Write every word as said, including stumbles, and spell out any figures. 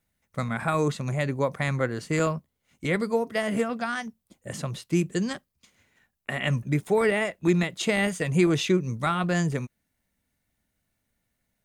from our house, and we had to go up Pan Brothers Hill. You ever go up that hill, God? That's some steep, isn't it? And before that, we met Chess, and he was shooting robins, and